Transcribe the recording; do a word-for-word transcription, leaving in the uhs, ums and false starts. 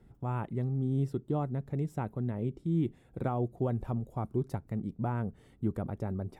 ว่ายังมีสุดยอดนักคณิตศาสตร์คนไหนที่เราควรทำความรู้จักกันอีกบ้างอยู่กับอาจารย์บัญช